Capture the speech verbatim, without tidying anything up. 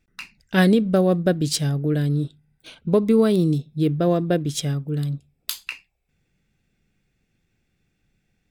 Ani bba wa Bobby Kyagulanyi? Bobi Wine ye bba wa Bobby Kyagulanyi.